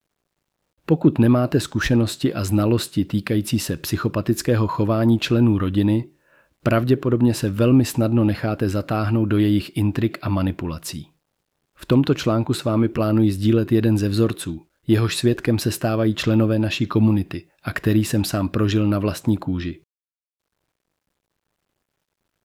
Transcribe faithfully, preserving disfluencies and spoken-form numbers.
Pokud nemáte zkušenosti a znalosti týkající se psychopatického chování členů rodiny, pravděpodobně se velmi snadno necháte zatáhnout do jejich intrik a manipulací. V tomto článku s vámi plánuji sdílet jeden ze vzorců, jehož svědkem se stávají členové naší komunity a který jsem sám prožil na vlastní kůži.